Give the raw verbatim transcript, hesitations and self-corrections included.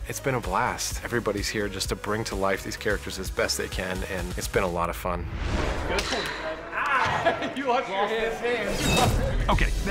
It's been a blast. Everybody's here just to bring to life these characters as best they can, and it's been a lot of fun. Good. Ah, you lost your hands. Okay.